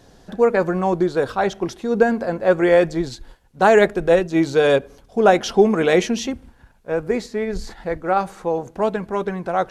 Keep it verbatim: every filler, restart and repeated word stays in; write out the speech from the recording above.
network. Every node is a high school student, and every edge is directed edge is a who likes whom relationship. Uh, this is a graph of protein-protein interaction.